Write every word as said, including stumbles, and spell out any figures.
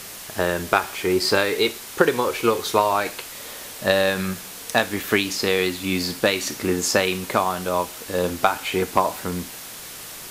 um, battery, so it pretty much looks like um, every three series uses basically the same kind of um, battery, apart from